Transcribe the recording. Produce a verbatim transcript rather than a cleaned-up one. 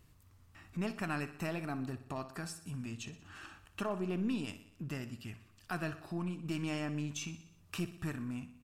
Nel canale Telegram del podcast, invece, trovi le mie dediche ad alcuni dei miei amici che per me